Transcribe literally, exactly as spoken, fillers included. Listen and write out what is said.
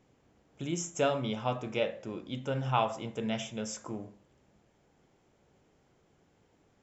please tell me how to get to EtonHouse International School